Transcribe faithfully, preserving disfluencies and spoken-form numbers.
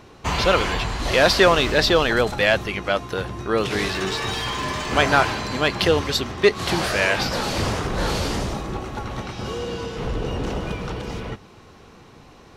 Son of a bitch. Yeah, that's the only that's the only real bad thing about the rosaries is you might not you might kill them just a bit too fast.